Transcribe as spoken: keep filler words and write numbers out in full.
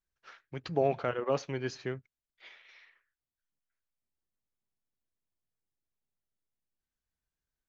Muito bom, cara. Eu gosto muito desse filme.